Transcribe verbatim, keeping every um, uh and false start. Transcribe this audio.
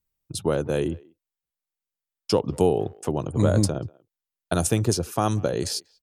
is where they drop the ball, for want of a better mm-hmm. term. And I think as a fan base,